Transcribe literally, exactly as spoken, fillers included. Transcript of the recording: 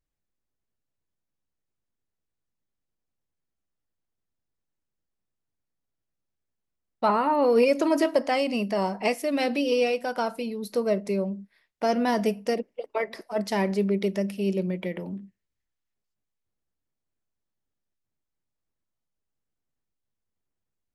वाह, ये तो मुझे पता ही नहीं था। ऐसे मैं भी एआई का काफी यूज तो करती हूँ, पर मैं अधिकतर क्लॉट और चैट जीपीटी तक ही लिमिटेड हूँ।